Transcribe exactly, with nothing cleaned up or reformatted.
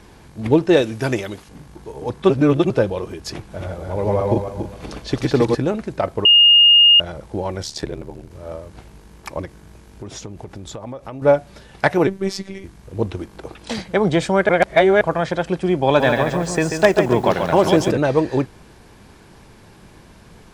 বলতে দ্বিধা নেই, আমি অত্যন্ত নিরন্তরতায় বড় হয়েছি। আমার বাবা শিক্ষিত লোক ছিলেন, কিন্তু তারপর খুব অনেস্ট ছিলেন এবং অনেক পরিশ্রম করতেন। সো আমরা একেবারে বেসিক্যালি মধ্যবিত্ত। এবং যে সময়টা ঘটনা সেটা আসলে চুরি বলা যায় না, কারণ সেন্সটাই তো গ্রো করে না। এবং ওই